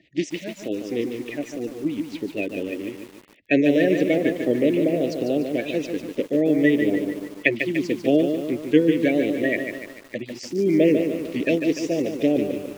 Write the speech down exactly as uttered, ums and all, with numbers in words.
This castle is named the Castle of Reeds, replied the lady, and the lands about it for many miles belonged to my husband, the Earl Maydor, and he was a bold and very valiant man, and he slew Maelor, the eldest son of Domnall,